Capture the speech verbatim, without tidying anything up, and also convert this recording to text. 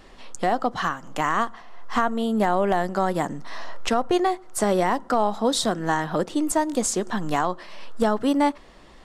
有一個棚架，下面有兩個人，左邊呢就有一個好純良、好天真嘅小朋友，右邊呢